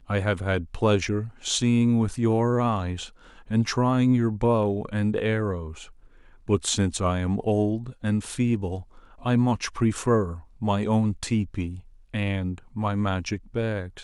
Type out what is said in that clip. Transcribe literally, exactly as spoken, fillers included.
I have had pleasure seeing with your eyes and trying your bow and arrows. But since I am old and feeble, I much prefer my own teepee and my magic bags.